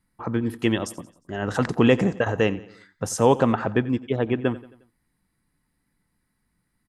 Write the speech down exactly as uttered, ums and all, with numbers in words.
حببني في الكيمياء اصلا. يعني أنا دخلت كليه كرهتها تاني، بس هو كان محببني فيها جدا.